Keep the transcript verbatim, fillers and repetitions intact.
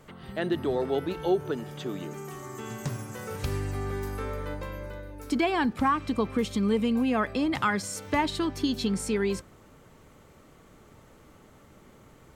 and the door will be opened to you. Today on Practical Christian Living, we are in our special teaching series